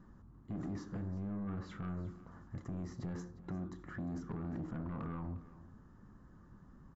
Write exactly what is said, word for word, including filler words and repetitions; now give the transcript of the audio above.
It is a new restaurant. I think it's just two to three years old if I'm not wrong.